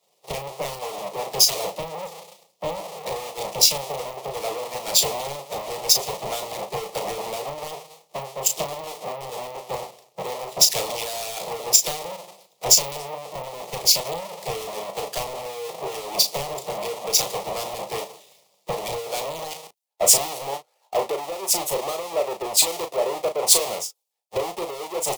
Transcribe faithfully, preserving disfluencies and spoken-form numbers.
tenemos la parte sedativa y el veinticinco por ciento de la Guardia Nacional también desafortunadamente perdieron la vida, un custode, un elemento de la Fiscalía del Estado, asimismo un mujer civil que en el intercambio de disparos también desafortunadamente perdió la vida. Asimismo, autoridades informaron la detención de cuarenta personas, veinte de ellas